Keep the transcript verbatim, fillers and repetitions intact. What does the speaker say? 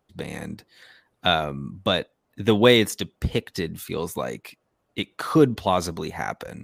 band. Um, but the way it's depicted feels like it could plausibly happen.